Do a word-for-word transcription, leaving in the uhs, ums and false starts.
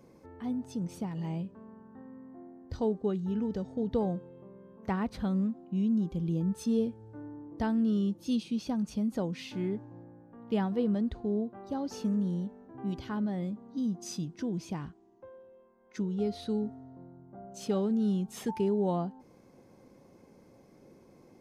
安静下来，透过一路的互动，达成与你的连接。当你继续向前走时，两位门徒邀请你与他们一起住下。主耶稣，求你赐给我